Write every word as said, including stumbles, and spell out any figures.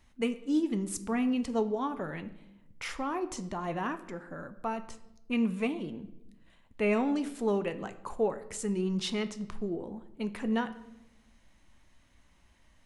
They even sprang into the water and tried to dive after her, but in vain. They only floated like corks in the enchanted pool and could not